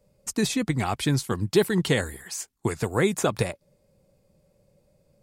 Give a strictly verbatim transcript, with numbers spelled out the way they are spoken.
to shipping options from different carriers with rates up to